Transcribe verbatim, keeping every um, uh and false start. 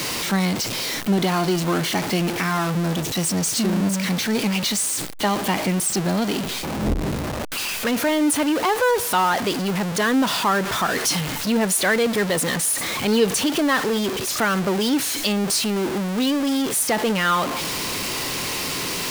different modalities were affecting our mode of business too mm-hmm. in this country, and I just felt that instability. My friends, have you ever thought that you have done the hard part? You have started your business and you have taken that leap from belief into really stepping out